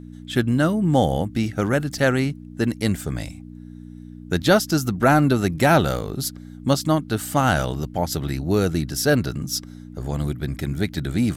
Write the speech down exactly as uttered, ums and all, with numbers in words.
should no more be hereditary than infamy, that just as the brand of the gallows must not defile the possibly worthy descendants of one who had been convicted of evil,